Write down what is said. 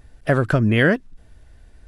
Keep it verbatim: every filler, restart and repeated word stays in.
Ever come near it?